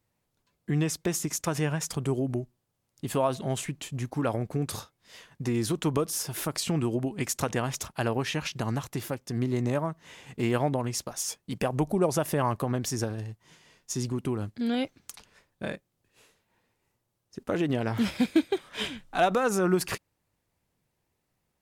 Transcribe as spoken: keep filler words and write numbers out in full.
une espèce extraterrestre de robots. Il faudra ensuite du coup la rencontre des Autobots, faction de robots extraterrestres à la recherche d'un artefact millénaire et errant dans l'espace. Ils perdent beaucoup leurs affaires hein, quand même, ces, ces zigotos là. Ouais. Ouais. C'est pas génial. Hein. À la base, le script